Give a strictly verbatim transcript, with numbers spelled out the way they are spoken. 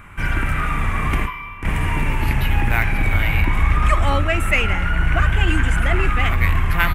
It's too back tonight. You always say that. Why can't you just let me vent? Okay, time